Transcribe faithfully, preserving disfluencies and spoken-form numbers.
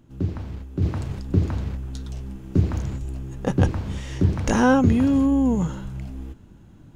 Damn you!